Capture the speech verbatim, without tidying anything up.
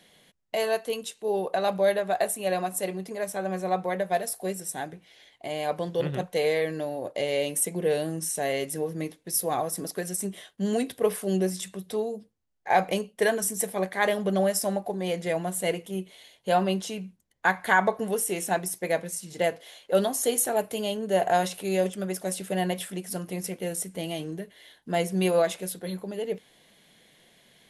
Ela tem, tipo, ela aborda, va- assim, ela é uma série muito engraçada, mas ela aborda várias coisas, sabe? É, abandono Uhum. paterno, é, insegurança, é, desenvolvimento pessoal, assim, umas coisas, assim, muito profundas. E, tipo, tu a- entrando assim, você fala, caramba, não é só uma comédia, é uma série que realmente acaba com você, sabe? Se pegar pra assistir direto. Eu não sei se ela tem ainda, acho que a última vez que eu assisti foi na Netflix, eu não tenho certeza se tem ainda, mas, meu, eu acho que eu super recomendaria.